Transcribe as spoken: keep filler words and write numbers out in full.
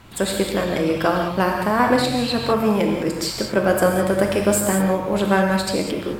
z oświetlanego lata. Myślę, że powinien być doprowadzony do takiego stanu używalności, jaki był